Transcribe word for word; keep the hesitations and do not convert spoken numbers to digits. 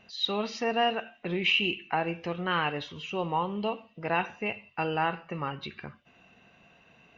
Sorcerer riuscì a ritornare sul suo mondo grazie all'arte magica.